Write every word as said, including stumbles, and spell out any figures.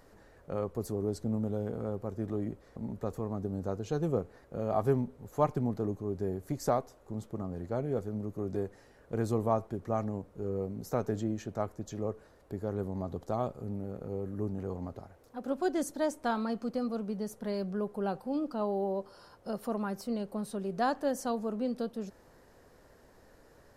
pot să vorbesc în numele partidului Platforma Demnitate și Adevăr. Avem foarte multe lucruri de fixat, cum spun americanii, avem lucruri de rezolvat pe planul strategiei și tacticilor pe care le vom adopta în lunile următoare. Apropo despre asta, mai putem vorbi despre blocul acum ca o formațiune consolidată sau vorbim totuși